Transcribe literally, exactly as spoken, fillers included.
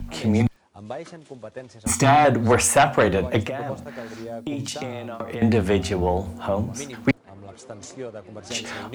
community. Instead, we're separated again, each in our individual homes. We